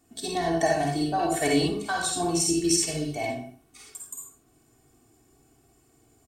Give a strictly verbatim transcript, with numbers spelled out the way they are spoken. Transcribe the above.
Quina alternativa oferim als municipis que evitem?